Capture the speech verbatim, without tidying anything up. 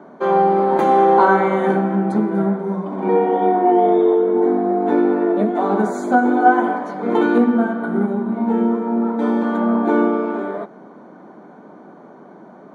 I am to know in all the sunlight in my grove.